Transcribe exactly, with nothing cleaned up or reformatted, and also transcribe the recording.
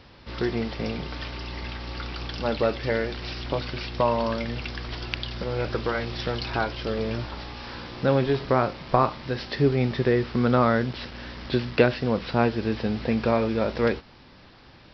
breeding tanks. My blood parrot's supposed to spawn. Then we got the brine shrimp hatchery. Then we just brought bought this tubing today from Menards, just guessing what size it is, and thank God we got it the right